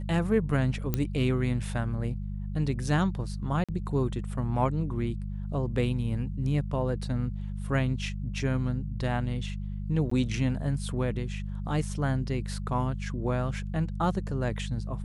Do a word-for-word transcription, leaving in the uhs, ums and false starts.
every branch of the Aryan family, and examples might be quoted from modern Greek, Albanian, Neapolitan, French, German, Danish, Norwegian and Swedish, Icelandic, Scotch, Welsh, and other collections of